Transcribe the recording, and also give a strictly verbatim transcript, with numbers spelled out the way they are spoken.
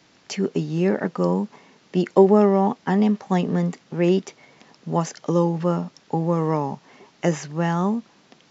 to a year ago, the overall unemployment rate was lower overall as well